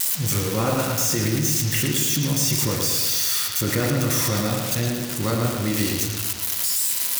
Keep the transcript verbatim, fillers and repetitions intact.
The Rama series includes two more sequels, The Garden of Rama and Rama Revealed.